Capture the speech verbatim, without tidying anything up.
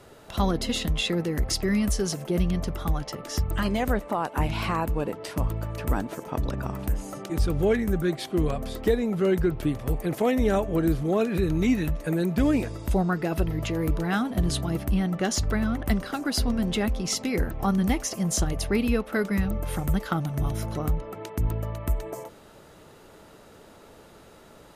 Politicians share their experiences of getting into politics. I never thought I had what it took to run for public office. It's avoiding the big screw-ups, getting very good people, and finding out what is wanted and needed, and then doing it. Former Governor Jerry Brown and his wife Ann Gust Brown and Congresswoman Jackie Speer on the next Insights radio program from the Commonwealth Club.